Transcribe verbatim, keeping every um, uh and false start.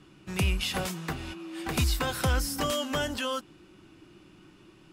نیشم هیچ وقت از تو من جد